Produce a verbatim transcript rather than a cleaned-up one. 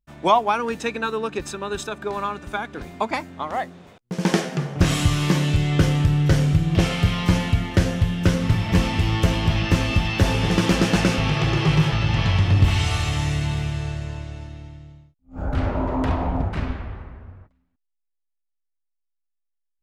Well, why don't we take another look at some other stuff going on at the factory? Okay. All right.